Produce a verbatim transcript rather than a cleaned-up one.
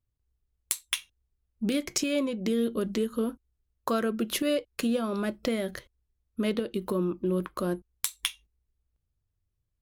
Bik tye ni diki odiko kot obicwe cwe ki yamo matek medo i kom lut kot.